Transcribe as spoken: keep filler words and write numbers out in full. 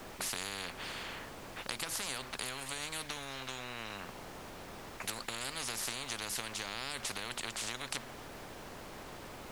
É que assim, eu, eu venho de um, de um, de um anos assim, direção de arte, daí eu, eu te digo que